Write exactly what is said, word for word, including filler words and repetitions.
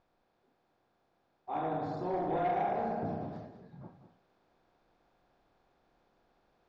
I am so glad